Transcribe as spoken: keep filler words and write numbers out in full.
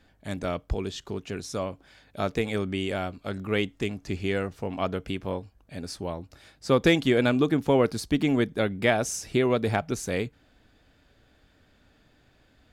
and uh, Polish culture. So I think it'll be uh, a great thing to hear from other people and as well. So thank you, and I'm looking forward to speaking with our guests, hear what they have to say.